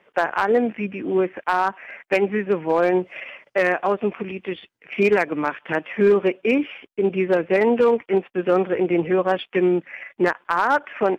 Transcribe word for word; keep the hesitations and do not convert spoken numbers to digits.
bei allem, wie die U S A, wenn Sie so wollen, äh, außenpolitisch Fehler gemacht hat, höre ich in dieser Sendung, insbesondere in den Hörerstimmen, eine Art von